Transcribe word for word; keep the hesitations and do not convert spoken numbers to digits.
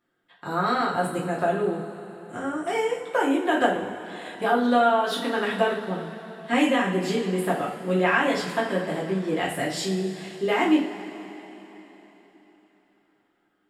آه، قصدِك نتالو، آه إيه طيب ندلو، يا الله شو كنا نحضركن، هيدا عند الجيل اللي سبق واللي عايش الفترة الذهبية لأسأل شي، اللي عمل